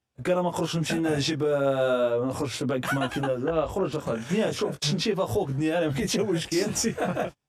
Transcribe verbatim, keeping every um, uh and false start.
قال ما نخرجش نمشي نجيب ما نخرجش باك ما كاين لا خرج اخويا الدنيا شوف تشنتي في اخوك الدنيا ما كاين حتى مشكل